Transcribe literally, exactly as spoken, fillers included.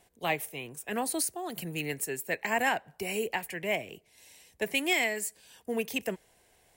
life things and also small inconveniences that add up day after day. The thing is, when we keep them